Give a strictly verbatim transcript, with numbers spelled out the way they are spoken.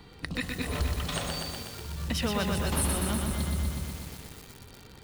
Ich hole mal das letzte, ne?